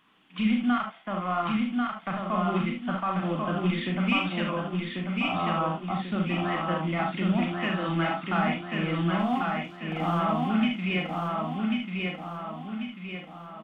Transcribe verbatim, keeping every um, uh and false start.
девятнадцатого проводится погода ближе к вечеру, ближе к вечеру, особенно это для Приморского на сайте, но будет ветер, будет ветер, будет ветер.